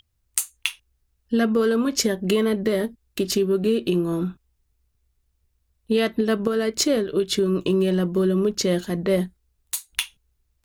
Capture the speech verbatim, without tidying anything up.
Labolo mucek gin adek kicibogi i ngom. Yat labolo acel ocung i nge labolo mucek adek.